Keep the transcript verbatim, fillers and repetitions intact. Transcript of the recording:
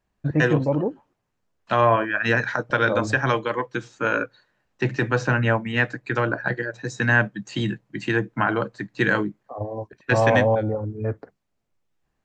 حلو هتكتب برضه؟ اه يعني حتى ما شاء الله. النصيحة لو جربت في تكتب مثلا يومياتك كده ولا حاجة، هتحس إنها بتفيدك بتفيدك مع الوقت كتير قوي. اه اه بتحس إن أنت اه اليوميات.